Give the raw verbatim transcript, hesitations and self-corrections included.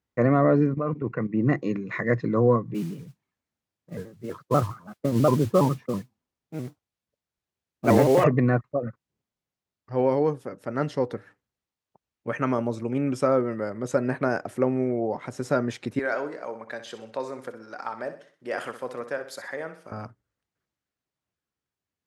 كريم عبد العزيز برضه كان بينقي الحاجات اللي هو بي آآ بيختارها عشان برضه يطوّر شوية. إمم. لأ والّا أنت وهو تحب إنها تتكرر؟ هو هو ف فنان شاطر، وإحنا م مظلومين بسبب م مثلًا إن إحنا أفلامه حاسسها مش كتيرة أوي أو ما كانش منتظم في الأعمال، جه آخر فترة تعب صحيًا ف